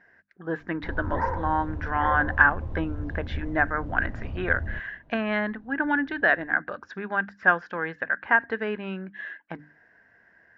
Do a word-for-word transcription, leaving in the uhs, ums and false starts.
listening to the most long, drawn-out thing that you never wanted to hear. And we don't want to do that in our books. We want to tell stories that are captivating and